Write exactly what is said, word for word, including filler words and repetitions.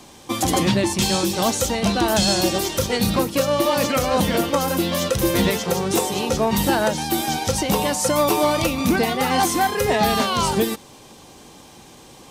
El destino nos separa, escogió otro amor, me dejó sin compás, se casó por interés.